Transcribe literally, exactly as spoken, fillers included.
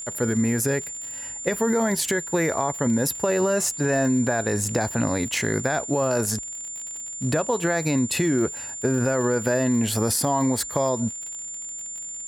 for the music. If we're going strictly off from this playlist, then that is definitely true. That was Double Dragon two, The Revenge. The song was called